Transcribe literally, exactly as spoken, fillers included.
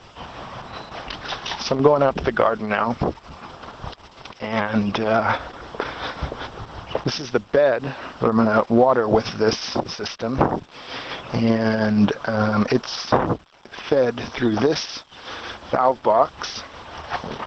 So I'm going out to the garden now, and uh, this is the bed that I'm going to water with this system, and um, it's fed through this valve box.